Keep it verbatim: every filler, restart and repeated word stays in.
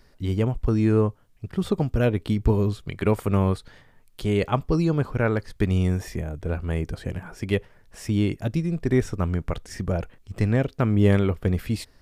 y hayamos podido incluso comprar equipos, micrófonos, que han podido mejorar la experiencia de las meditaciones. Así que si a ti te interesa también participar y tener también los beneficios